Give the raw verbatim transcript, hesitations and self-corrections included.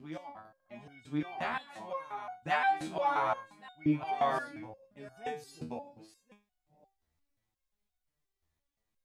we are and whose we are. That's why, that's why we are invincible.